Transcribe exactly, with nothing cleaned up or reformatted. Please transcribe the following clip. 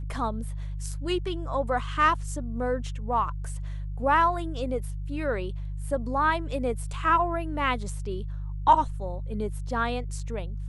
comes sweeping over half-submerged rocks, growling in its fury, sublime in its towering majesty, awful in its giant strength.